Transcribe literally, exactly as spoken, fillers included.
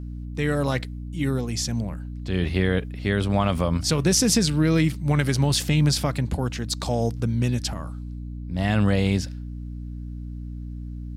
They are like eerily similar. Dude, here, here's one of them. So this is his really, one of his most famous fucking portraits called The Minotaur. Man Ray's